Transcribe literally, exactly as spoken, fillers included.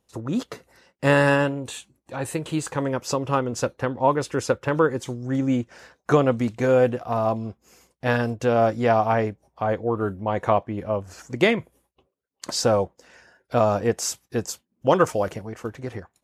week. And I think he's coming up sometime in September, August or September. It's really going to be good. Um, and uh, yeah, I, I ordered my copy of the game. So uh, it's, it's wonderful. I can't wait for it to get here.